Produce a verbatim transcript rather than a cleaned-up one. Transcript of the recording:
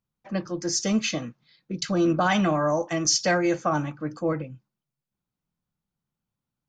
technical distinction between binaural and stereophonic recording.